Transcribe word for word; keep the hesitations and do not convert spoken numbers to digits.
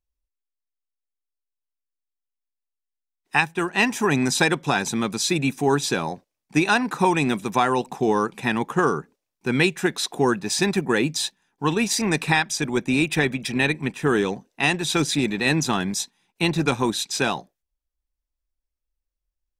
After entering the cytoplasm of a C D four cell, the uncoating of the viral core can occur. The matrix core disintegrates, releasing the capsid with the H I V genetic material and associated enzymes into the host cell.